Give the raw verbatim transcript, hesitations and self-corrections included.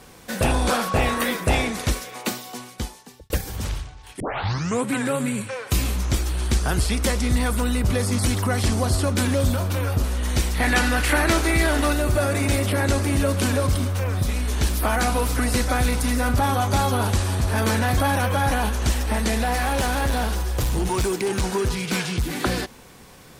No below me. I'm seated in heavenly places with Christ. You are so below me. And I'm not trying to be humble about it. Ain't trying to be low-key, low-key. Far above principalities and power, power. And when I para, para. And then I ala, ala. Ubodo de lugo, G G G.